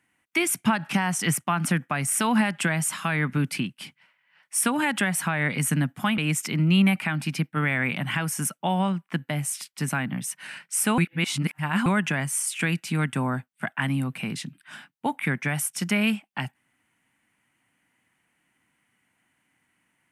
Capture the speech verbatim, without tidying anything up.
This podcast is sponsored by Soha Dress Hire Boutique. Soha Dress Hire is an appointment based in Nenagh, County Tipperary, and houses all the best designers. So we mission to have your dress straight to your door for any occasion. Book your dress today at